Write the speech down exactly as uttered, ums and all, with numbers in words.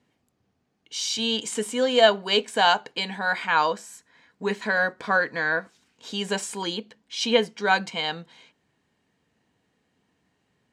she, Cecilia wakes up in her house with her partner. He's asleep. She has drugged him.